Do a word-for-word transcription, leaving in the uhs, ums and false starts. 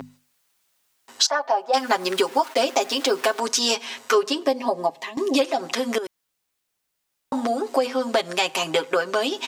Sau thời gian làm nhiệm vụ quốc tế tại chiến trường Campuchia, cựu chiến binh Hùng Ngọc Thắng với lòng thương người mong muốn quê hương mình ngày càng được đổi mới,